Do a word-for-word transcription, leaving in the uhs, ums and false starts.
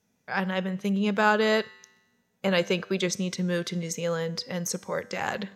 and I've been thinking about it, and I think we just need to move to New Zealand and support Dad